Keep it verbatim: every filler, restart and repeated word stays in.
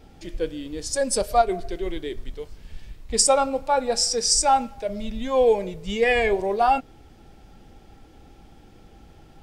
cittadini e senza fare ulteriore debito, che saranno pari a sessanta milioni di euro l'anno